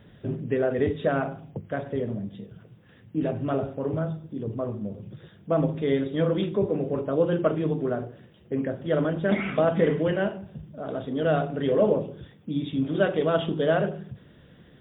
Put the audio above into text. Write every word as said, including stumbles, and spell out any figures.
de la derecha castellano-manchega y las malas formas y los malos modos. Vamos, que el señor Rubisco, como portavoz del Partido Popular en Castilla-La Mancha, va a hacer buena a la señora Río Lobos y sin duda que va a superar